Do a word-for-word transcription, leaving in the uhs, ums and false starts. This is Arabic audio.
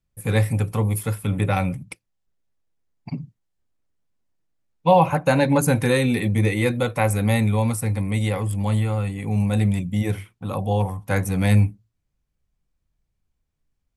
فراخ، انت بتربي فراخ في البيت عندك؟ اه، حتى هناك مثلا تلاقي ال- البدائيات بقى بتاع زمان، اللي هو مثلا كان بيجي يعوز ميه يقوم مالي من البير، الابار بتاعت زمان.